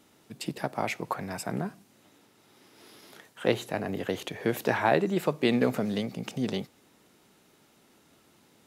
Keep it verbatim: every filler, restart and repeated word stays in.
Utthita Parshva Konasana. Rechte Hand an die rechte Hüfte. Halte die Verbindung vom linken Knie. Linken